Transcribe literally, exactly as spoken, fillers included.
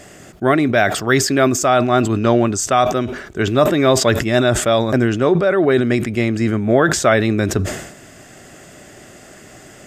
Running backs racing down the sidelines with no one to stop them. There's nothing else like the N F L, and there's no better way to make the games even more exciting than to